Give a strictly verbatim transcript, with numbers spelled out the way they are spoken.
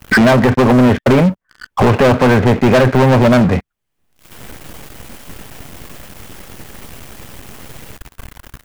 final que fue como un sprint, justo después del safety car, estuvo emocionante.